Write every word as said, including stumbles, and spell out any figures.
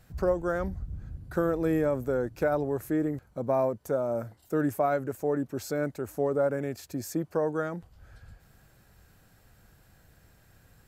program currently of the cattle we're feeding. About uh, thirty-five to forty percent are for that N H T C program.